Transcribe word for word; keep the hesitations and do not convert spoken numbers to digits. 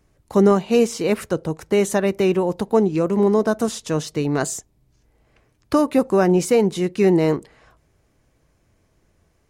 この兵士 F と特定されている男によるものだと主張しています。当局はにせんじゅうきゅうねん、